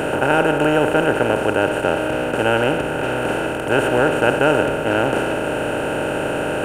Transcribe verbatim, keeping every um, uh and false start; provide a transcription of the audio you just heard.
How did Leo Fender come up with that stuff? You know what I mean? This works, that doesn't, you know?